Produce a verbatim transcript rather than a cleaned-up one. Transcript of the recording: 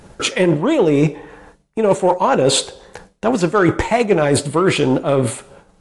And really, you know, if we're honest, that was a very paganized version of